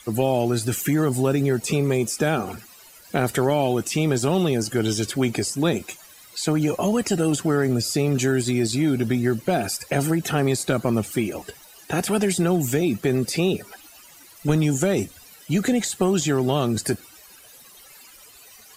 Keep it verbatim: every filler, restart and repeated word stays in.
of all is the fear of letting your teammates down. After all, a team is only as good as its weakest link, so you owe it to those wearing the same jersey as you to be your best every time you step on the field. That's why there's no vape in team. When you vape, you can expose your lungs to